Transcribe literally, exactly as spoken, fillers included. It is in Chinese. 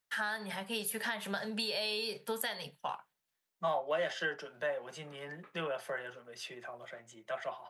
韩，你还可以去看什么 N B A 都在那块儿。哦，我也是准备，我今年六月份也准备去一趟洛杉矶，到时候好